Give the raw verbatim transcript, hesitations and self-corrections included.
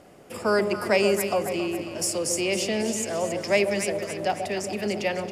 heard the cries of the associations and all the drivers and conductors, even the general